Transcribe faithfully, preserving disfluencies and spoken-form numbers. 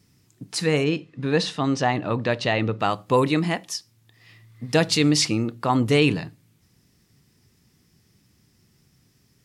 Twee, bewust van zijn ook dat jij een bepaald podium hebt, dat je misschien kan delen.